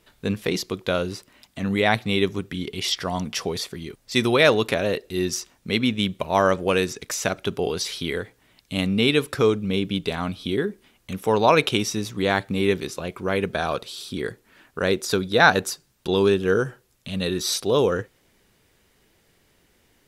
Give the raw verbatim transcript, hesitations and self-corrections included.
than Facebook does, and React Native would be a strong choice for you. See, the way I look at it is maybe the bar of what is acceptable is here, and native code may be down here, and for a lot of cases, React Native is like right about here, right? So yeah, it's bloated and it is slower,